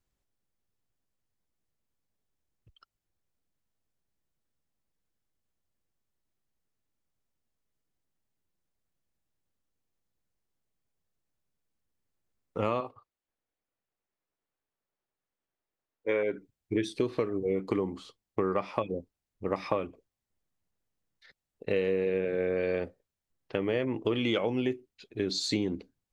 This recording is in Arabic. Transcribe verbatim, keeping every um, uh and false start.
اه. آه، كريستوفر كولومبوس الرحالة. الرحال. آه، تمام، قول لي عملة الصين.